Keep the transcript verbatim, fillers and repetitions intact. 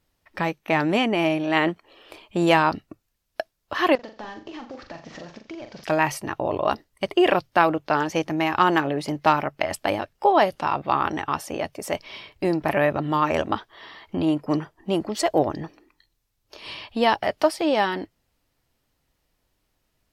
kaikkea meneillään. Ja harjoitetaan ihan puhtaasti sellaista tietoista läsnäoloa. Että irrottaudutaan siitä meidän analyysin tarpeesta ja koetaan vaan ne asiat ja se ympäröivä maailma niin kuin, niin kuin se on. Ja tosiaan